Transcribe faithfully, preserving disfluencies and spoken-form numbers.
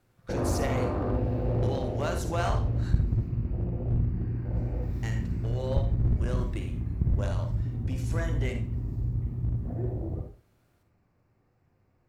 could say all was well and all will be well. Befriending